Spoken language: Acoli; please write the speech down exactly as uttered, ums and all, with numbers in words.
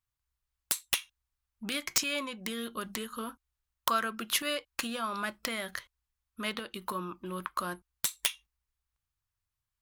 Bik tye ni diki odiko kot obicwe ki yamo matek medo i kom lut kot.